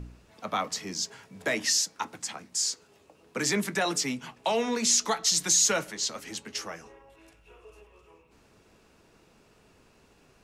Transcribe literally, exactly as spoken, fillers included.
about his base appetites. But his infidelity only scratches the surface of his betrayal.